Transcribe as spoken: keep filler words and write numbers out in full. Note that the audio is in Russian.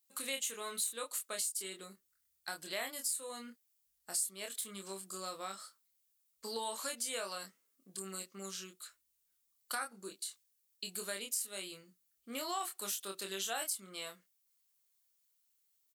К вечеру он слег в постелю, оглянется он, а смерть у него в головах. «Плохо дело», — думает мужик. «Как быть?» И говорит своим: «Неловко что-то лежать мне».